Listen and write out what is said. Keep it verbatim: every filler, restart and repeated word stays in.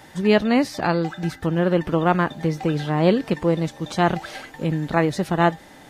Viernes, al disponer del programa Desde Israel, que pueden escuchar en Radio Sefarad